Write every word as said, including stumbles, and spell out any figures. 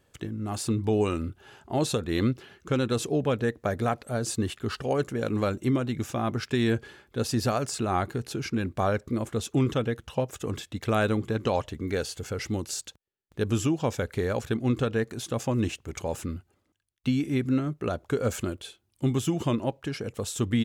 den nassen Bohlen. Außerdem könne das Oberdeck bei Glatteis nicht gestreut werden, weil immer die Gefahr bestehe, dass die Salzlake zwischen den Balken auf das Unterdeck tropft und die Kleidung der dortigen Gäste verschmutzt. Der Besucherverkehr auf dem Unterdeck ist davon nicht betroffen. Die Ebene bleibt geöffnet. Um Besuchern optisch etwas zu bieten,